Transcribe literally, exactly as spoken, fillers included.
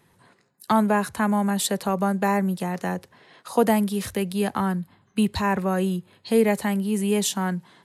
آن وقت تمامش شتابان بر می گردد. خودانگیختگی آن، بی‌پروایی، حیرت انگیزیشان،